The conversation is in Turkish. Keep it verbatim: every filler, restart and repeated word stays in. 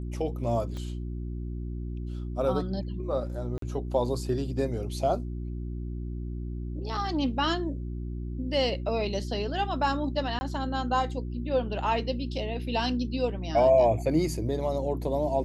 Çok nadir. Arada Anladım. da yani böyle çok fazla seri gidemiyorum. Sen? Yani ben de öyle sayılır ama ben muhtemelen senden daha çok gidiyorumdur. Ayda bir kere falan gidiyorum yani. Aa, sen iyisin. Benim hani ortalama